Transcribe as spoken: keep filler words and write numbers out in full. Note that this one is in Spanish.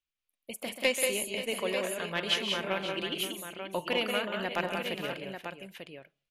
Esta especie es de color amarillo, marrón y gris o crema en la parte inferior.